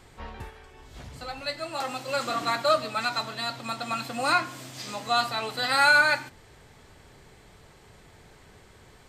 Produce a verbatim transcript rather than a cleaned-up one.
Assalamualaikum warahmatullahi wabarakatuh. Gimana kabarnya teman-teman semua? Semoga selalu sehat.